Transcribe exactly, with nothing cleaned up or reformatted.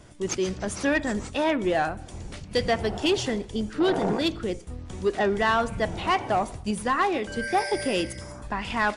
within a certain area, the defecation, including liquid, would arouse the petals' desire to defecate by help